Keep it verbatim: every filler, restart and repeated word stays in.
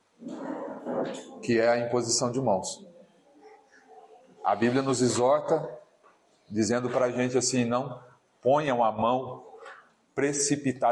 que é a imposição de mãos. A Bíblia nos exorta, dizendo para a gente assim, não ponham a mão precipitadamente